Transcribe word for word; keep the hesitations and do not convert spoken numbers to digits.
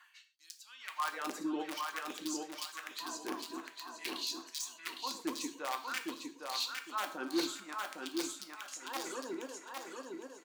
Variantının olmuş, variantının olmuş çizdim. Pozitif çıktı, pozitif çıktı. Zaten virüsün, zaten virüsün, zaten virüsün.